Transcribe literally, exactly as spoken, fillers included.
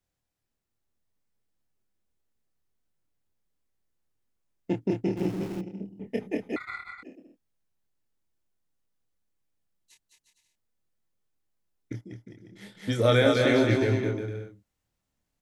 Biz arayan şey oldu.